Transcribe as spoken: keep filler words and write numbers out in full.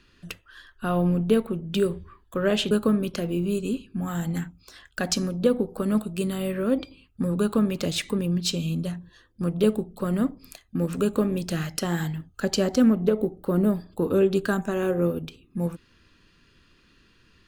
Awo mudde ku ddyo ku Rashid muvugeko mita bibiri mu ana. Kati mudde ku kkono ku Ginale Road muvugeko mita kikumi mu kyenda. Mudde ku kkono muvugeko mita ataano. Kati ate mudde ku kkono ku Old Kampala Road